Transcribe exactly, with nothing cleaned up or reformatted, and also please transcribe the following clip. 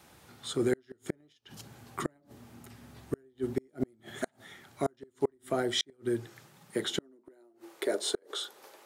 So there's your finished crimp, ready to be, I mean, R J forty-five shielded external ground Cat six.